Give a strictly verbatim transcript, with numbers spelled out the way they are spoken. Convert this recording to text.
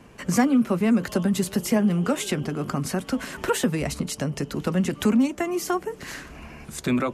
Zanim powiemy, kto będzie specjalnym gościem tego koncertu, proszę wyjaśnić ten tytuł. To będzie turniej tenisowy? W tym roku